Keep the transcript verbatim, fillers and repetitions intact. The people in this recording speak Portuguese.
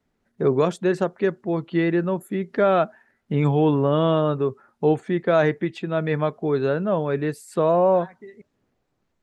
Eu gosto dele, sabe por quê? Porque ele não fica enrolando ou fica repetindo a mesma coisa. Não, ele só